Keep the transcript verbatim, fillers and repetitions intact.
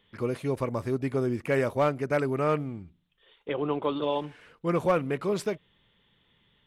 el Colegio Farmacéutico de Vizcaya. Juan, ¿qué tal, Egunon? Egunon, Koldo. Bueno, Juan, me consta